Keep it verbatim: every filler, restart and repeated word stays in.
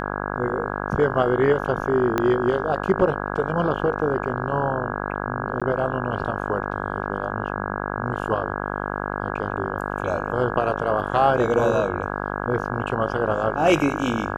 Digo, sí, en Madrid es así. Y, y aquí por, tenemos la suerte de que no, el verano no es tan fuerte. El verano es muy suave aquí arriba. Claro. Entonces para trabajar Qué y agradable. Todo, es mucho más agradable. Ah, y, y